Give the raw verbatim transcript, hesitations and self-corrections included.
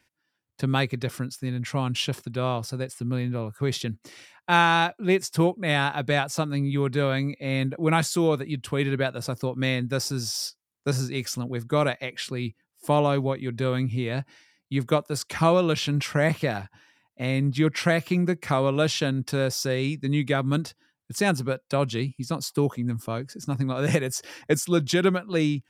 to make a difference then and try and shift the dial? So that's the million dollar question. Uh, let's talk now about something you're doing. And when I saw that you tweeted about this, I thought, man, this is this is excellent. We've got to actually follow what you're doing here. You've got this coalition tracker, and you're tracking the coalition to see the new government. It sounds a bit dodgy. He's not stalking them, folks. It's nothing like that. It's it's legitimately